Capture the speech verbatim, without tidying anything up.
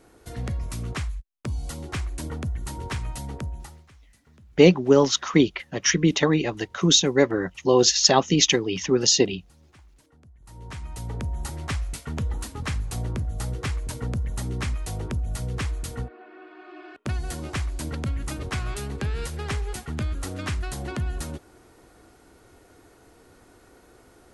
Big Wills Creek, a tributary of the Coosa River, flows southeasterly through the city.